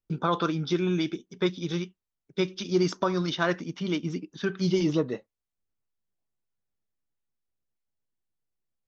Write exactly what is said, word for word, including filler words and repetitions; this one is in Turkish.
İmparator İncirlili İpe- İpek İri, İpekçi İri İspanyol'un işareti itiyle izi, sürüp iyice izledi.